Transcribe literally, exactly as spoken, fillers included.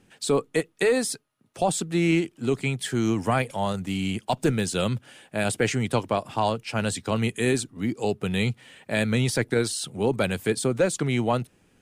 So it is possibly looking to ride on the optimism, uh, especially when you talk about how China's economy is reopening and many sectors will benefit. So that's going to be one